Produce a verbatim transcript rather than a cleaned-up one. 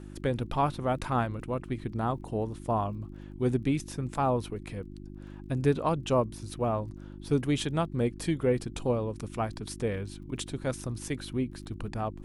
spent a part of our time at what we could now call the farm, where the beasts and fowls were kept, and did odd jobs as well, so that we should not make too great a toil of the flight of stairs, which took us some six weeks to put up.